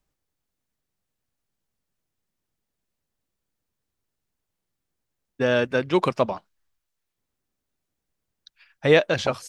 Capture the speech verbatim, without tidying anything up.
ده ده الجوكر طبعا. هي شخص